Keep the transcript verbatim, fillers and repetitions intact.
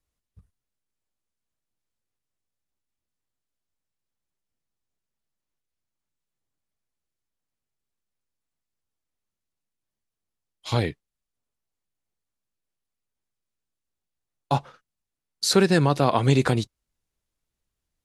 はい。あ、それでまたアメリカに。